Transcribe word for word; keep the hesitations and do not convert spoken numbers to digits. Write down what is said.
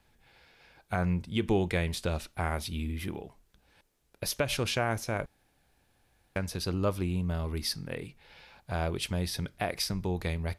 and your board game stuff as usual. A special shout out, sent us a lovely email recently, uh, which made some excellent board game